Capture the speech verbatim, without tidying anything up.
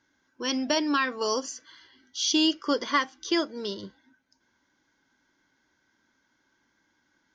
When Ben marvels, "She could have killed me".